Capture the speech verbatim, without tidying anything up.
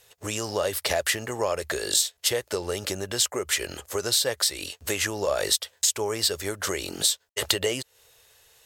Real-life captioned eroticas. Check the link in the description for the sexy, visualized stories of your dreams. And today's